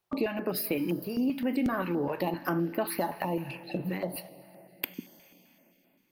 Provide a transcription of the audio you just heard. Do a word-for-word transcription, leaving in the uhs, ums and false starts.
Hogion y bwthyn i gyd wedi marw o dan amgylchiadau rhyfedd.